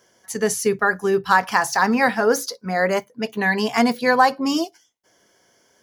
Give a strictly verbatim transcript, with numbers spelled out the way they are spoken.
to the Super Glue podcast. I'm your host, Meredith McNerney. And if you're like me,